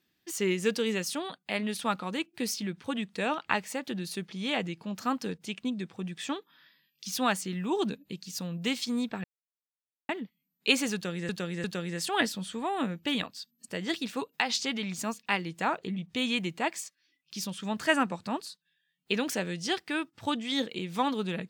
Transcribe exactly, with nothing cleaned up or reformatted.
Ces autorisations, elles ne sont accordées que si le producteur accepte de se plier à des contraintes techniques de production qui sont assez lourdes et qui sont définies par les et ces autorisa- autorisa- autorisations, elles sont souvent euh, payantes. C'est-à-dire qu'il faut acheter des licences à l'État et lui payer des taxes qui sont souvent très importantes. Et donc, ça veut dire que produire et vendre de la